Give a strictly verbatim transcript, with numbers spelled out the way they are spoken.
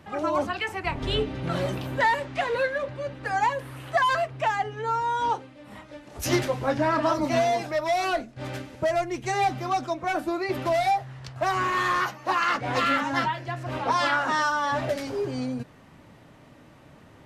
Por favor, sálgase de aquí. ¡Sácalo, locutora! ¡Sácalo! Sí, papá, ya, vamos. Ok, me voy. Pero ni crean que voy a comprar su disco, ¿eh? ¡Ah! Ya, ya, ya, ya se acabó.